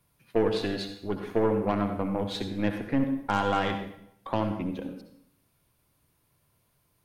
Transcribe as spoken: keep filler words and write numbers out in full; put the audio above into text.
forces would form one of the most significant Allied contingents.